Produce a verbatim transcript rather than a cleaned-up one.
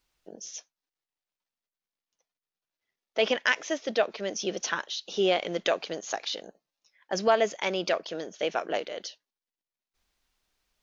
They can access the documents you've attached here in the Documents section, as well as any documents they've uploaded.